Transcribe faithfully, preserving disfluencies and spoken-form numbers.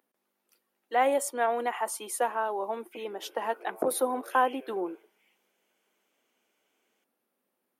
لا يسمعون حسيسها وهم فيما اشتهت أنفسهم خالدون